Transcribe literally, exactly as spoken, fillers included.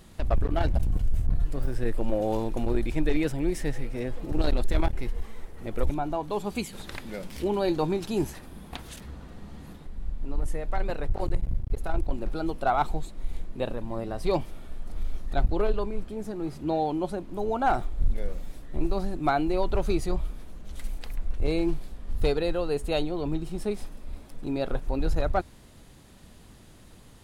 Pamplona Alta. Entonces, eh, como, como dirigente de Villa San Luis, es eh, uno de los temas que me preocupa. He mandado dos oficios, yeah. Uno del dos mil quince, en donde Sedepal me responde que estaban contemplando trabajos de remodelación. Transcurrió el dos mil quince, no, no, no, se, no hubo nada. Yeah. Entonces mandé otro oficio en febrero de este año, dos mil dieciséis, y me respondió Sedepal.